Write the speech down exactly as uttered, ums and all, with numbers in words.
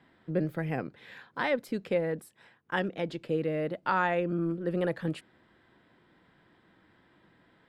been for him. I have two kids. I'm educated. I'm living in a country